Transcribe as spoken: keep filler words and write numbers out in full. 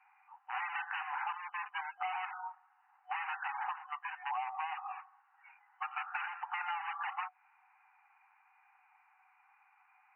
ولك الحمد بالآن ولك الحمد بالمعافاة وسترزقنا وتحب